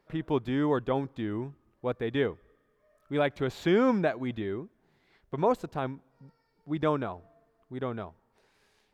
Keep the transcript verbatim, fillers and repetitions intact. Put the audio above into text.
people do or don't do what they do. We like to assume that we do, but most of the time, we don't know. We don't know.